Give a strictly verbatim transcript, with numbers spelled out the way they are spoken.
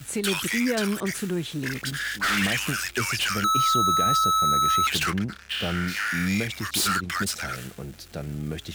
zelebrieren und zu durchleben. Meistens ist es, wenn ich so begeistert von der Geschichte bin, dann möchte ich die unbedingt mitteilen und dann möchte ich